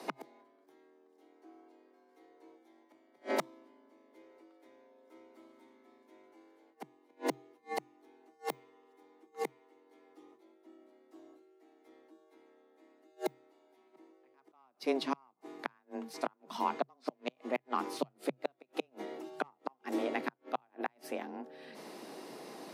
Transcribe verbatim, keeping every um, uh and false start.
ชื่นชอบการสตรัมคอร์ดก็ต้องทรงนี้ red knot ส่วน finger picking ก็ต้องอันนี้นะครับก็ได้เสียง